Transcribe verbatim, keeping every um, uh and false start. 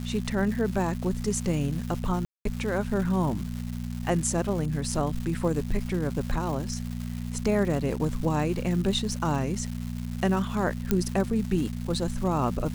she turned her back with disdain upon the picture of her home, and settling herself before the picture of the palace, stared at it with wide, ambitious eyes, and a heart whose every beat was a throb of